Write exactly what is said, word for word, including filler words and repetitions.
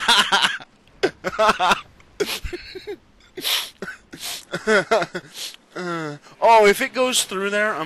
Oh, if it goes through there, I'm